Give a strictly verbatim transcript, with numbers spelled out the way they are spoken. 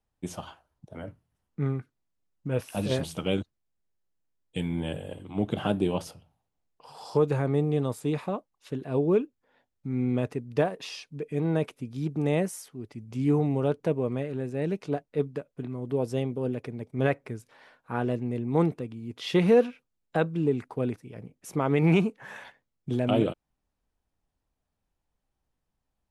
دي صح، تمام. امم بس محدش آه، مستغل ان ممكن حد يوصل. خدها مني نصيحة في الأول، ما تبدأش بإنك تجيب ناس وتديهم مرتب وما إلى ذلك. لا، ابدأ بالموضوع زي ما بقولك، إنك مركز على إن المنتج يتشهر قبل الكواليتي. يعني اسمع مني. لما ايوه.